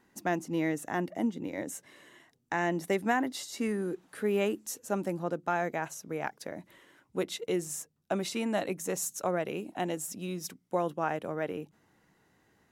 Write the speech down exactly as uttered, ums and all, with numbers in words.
mountaineers and engineers. And they've managed to create something called a biogas reactor, which is a machine that exists already and is used worldwide already.